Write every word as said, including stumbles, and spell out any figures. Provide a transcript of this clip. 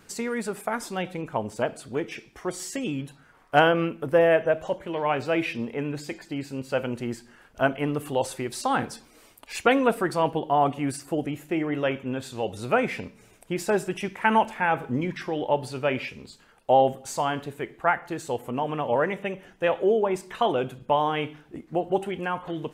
A series of fascinating concepts which precede um, their, their popularization in the sixties and seventies um, in the philosophy of science. Spengler, for example, argues for the theory-latedness of observation. He says that you cannot have neutral observations of scientific practice or phenomena or anything. They are always coloured by what, what we now call the